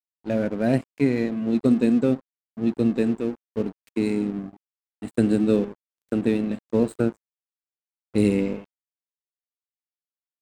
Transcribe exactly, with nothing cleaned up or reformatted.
La verdad es que muy contento, muy contento porque están yendo bastante bien las cosas. Eh,